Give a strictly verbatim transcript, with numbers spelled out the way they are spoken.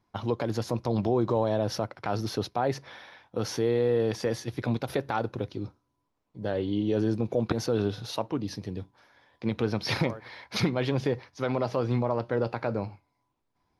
localização tão boa igual era a sua casa dos seus pais, você, você, você fica muito afetado por aquilo. Daí, às vezes, não compensa só por isso, entendeu? Que nem, por exemplo, você, imagina você, você vai morar sozinho e mora lá perto do Atacadão.